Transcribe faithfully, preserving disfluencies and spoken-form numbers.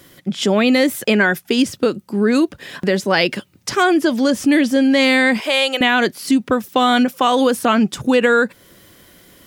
Join us in our Facebook group. There's like tons of listeners in there hanging out. It's super fun. Follow us on Twitter.